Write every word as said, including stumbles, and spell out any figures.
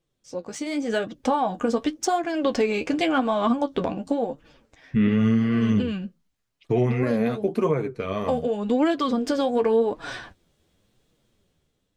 그래서 그 신인 시절부터 그래서 피처링도 되게 켄드릭 라마가 한 것도 많고 음, 음, 음. 좋네. 꼭 노래도 들어가야겠다. 어, 어, 노래도 전체적으로